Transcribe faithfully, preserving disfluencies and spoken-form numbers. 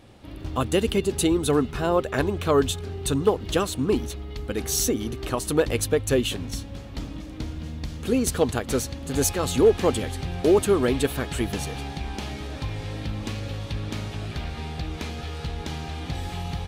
Our dedicated teams are empowered and encouraged to not just meet, but exceed customer expectations. Please contact us to discuss your project or to arrange a factory visit.